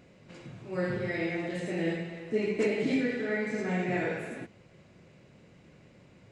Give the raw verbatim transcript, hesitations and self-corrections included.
word hearing. I'm just going to keep referring to my notes.